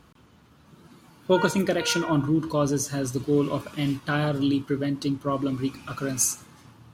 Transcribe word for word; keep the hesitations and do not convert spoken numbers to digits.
Focusing correction on root causes has the goal of entirely preventing problem recurrence.